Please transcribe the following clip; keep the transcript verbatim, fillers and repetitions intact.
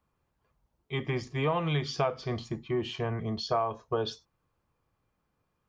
It is the only such institution in South West.